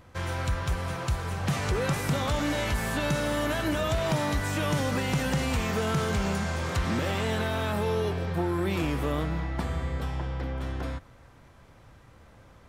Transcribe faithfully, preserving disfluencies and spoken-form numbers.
Well, someday soon I know that you'll be leaving. Man, I hope we're even.